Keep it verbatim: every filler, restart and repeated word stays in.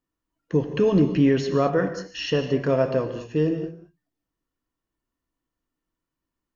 Pour Tony Pierce Roberts, chef décorateur du film,